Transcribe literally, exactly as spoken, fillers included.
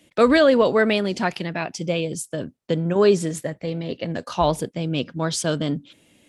But really what we're mainly talking about today is the the noises that they make and the calls that they make, more so than